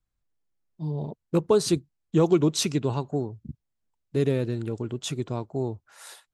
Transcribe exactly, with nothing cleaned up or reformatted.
어, 몇 번씩 역을 놓치기도 하고, 내려야 되는 역을 놓치기도 하고,